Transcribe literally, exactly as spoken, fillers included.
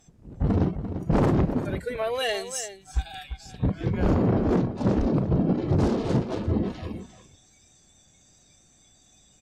Gotta clean my lens. There you go.